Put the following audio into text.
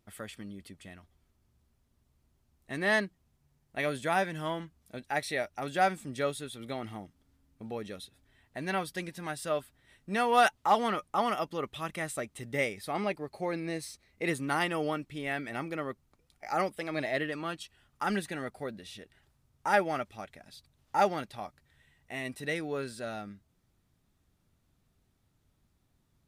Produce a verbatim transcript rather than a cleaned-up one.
a freshman YouTube channel. And then, like, I was driving home. I was, actually, I, I was driving from Joseph's. I was going home. My boy Joseph. And then I was thinking to myself, you know what? I want to I want to upload a podcast, like, today. So I'm, like, recording this. It is nine oh one p.m. And I'm going to... Rec- I don't think I'm going to edit it much. I'm just going to record this shit. I want a podcast. I want to talk. And today was... Um,